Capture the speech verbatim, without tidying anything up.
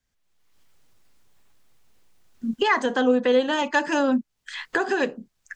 พี่อาจจะตะลุยไปเรื่อยๆก็คือก็คือ